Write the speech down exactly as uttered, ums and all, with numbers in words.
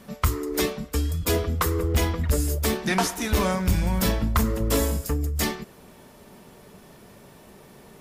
Them still want more.